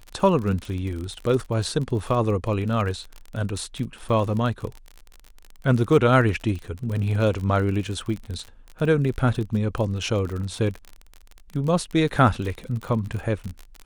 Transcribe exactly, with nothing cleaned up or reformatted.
tolerantly used both by simple Father Apollinaris and astute Father Michael, and the good Irish deacon, when he heard of my religious weakness, had only patted me upon the shoulder and said, "You must be a Catholic and come to heaven."